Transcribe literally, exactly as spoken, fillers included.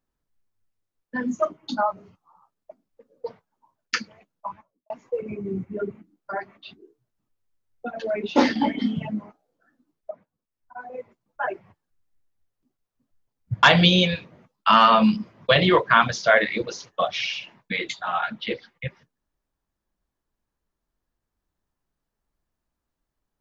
Then something about I mean, um, when Eurocommerce started, it was flush with uh, GIF.